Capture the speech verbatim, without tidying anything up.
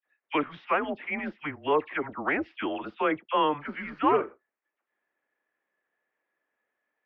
but who simultaneously love Kevin Durant still. And it's like, um, because he's not.